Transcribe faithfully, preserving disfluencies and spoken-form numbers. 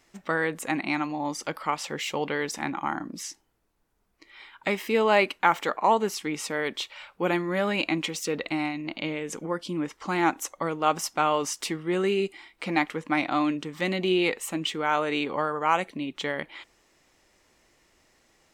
birds and animals across her shoulders and arms. I feel like after all this research, what I'm really interested in is working with plants or love spells to really connect with my own divinity, sensuality, or erotic nature.